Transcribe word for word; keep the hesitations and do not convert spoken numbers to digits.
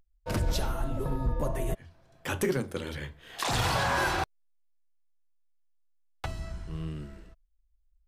கத்துக்கிறேன் தராரு.